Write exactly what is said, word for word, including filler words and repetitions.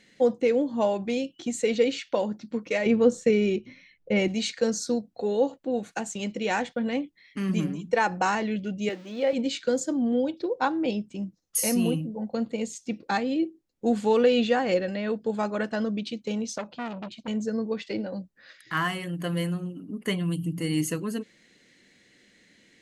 Ou ter um hobby que seja esporte, porque aí você é, descansa o corpo, assim, entre aspas, né? De, de Uhum. trabalhos do dia a dia e descansa muito a mente. É muito Sim. bom quando tem esse tipo. Aí o vôlei já era, né? O povo agora tá no beach tennis, só que beach tennis eu não gostei, não. Ah, eu também não, não tenho muito interesse. Alguns